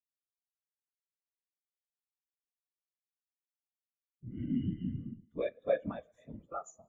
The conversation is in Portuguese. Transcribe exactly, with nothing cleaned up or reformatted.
Tu és, tu és mais de filmes de ação.